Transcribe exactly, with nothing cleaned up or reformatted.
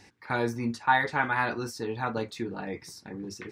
because the entire time I had it listed, it had like two likes. I relisted it